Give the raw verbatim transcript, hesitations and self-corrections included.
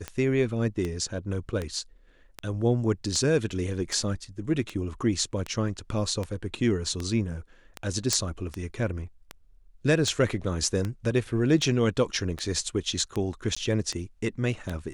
the theory of ideas had no place, and one would deservedly have excited the ridicule of Greece by trying to pass off Epicurus or Zeno as a disciple of the Academy. Let us recognize, then, that if a religion or a doctrine exists which is called Christianity, it may have